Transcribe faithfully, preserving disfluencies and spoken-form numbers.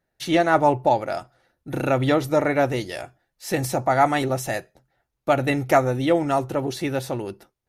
Així anava el pobre, rabiós darrere d'ella, sense apagar mai la set, perdent cada dia un altre bocí de salut.